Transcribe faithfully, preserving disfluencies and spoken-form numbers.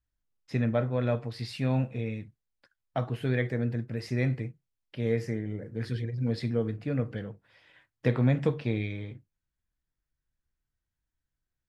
Sin embargo, la oposición eh, acusó directamente al presidente, que es el, del socialismo del siglo veintiuno, pero te comento que